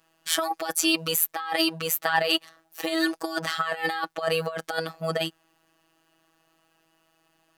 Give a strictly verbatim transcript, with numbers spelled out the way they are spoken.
शोपछि बिस्तारै बिस्तारै फिल्मको धारणा परिवर्तन हुँदै